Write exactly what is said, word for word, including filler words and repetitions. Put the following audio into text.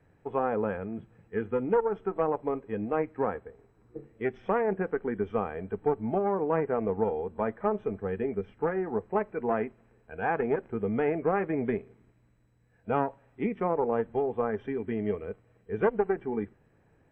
Bullseye lens is the newest development in night driving. It's scientifically designed to put more light on the road by concentrating the stray reflected light and adding it to the main driving beam. Now, each Autolite Bullseye Seal Beam unit is individually